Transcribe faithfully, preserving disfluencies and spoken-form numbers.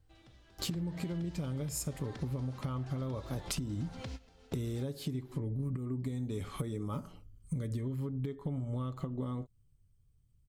kiri mu kilomita nga ssatu okuva mu Kampala wakati era kiri ku luguudo olugenda e Hoima nga gye buvuddeko mu mwaka gwa